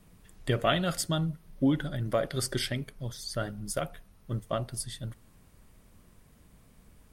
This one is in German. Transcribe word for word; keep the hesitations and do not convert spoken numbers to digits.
Der Weihnachtsmann holte ein weiteres Geschenk aus seinem Sack und wandte sich entfernt.